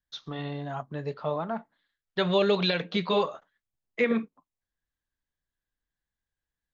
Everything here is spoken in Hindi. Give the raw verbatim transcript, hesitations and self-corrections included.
उसमें आपने देखा होगा ना, जब वो लोग लड़की को इम,